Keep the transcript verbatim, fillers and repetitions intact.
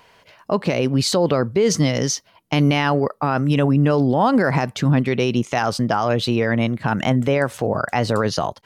okay, we sold our business and now we're, um, you know, we no longer have two hundred eighty thousand dollars a year in income. And therefore, as a result,